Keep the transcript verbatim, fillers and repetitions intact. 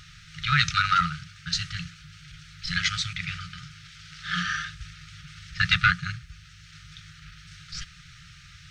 Tu vois, j'ai trouvé le malin. Ben, c'est elle. C'est la chanson que tu viens d'entendre. Ça t'épate, hein?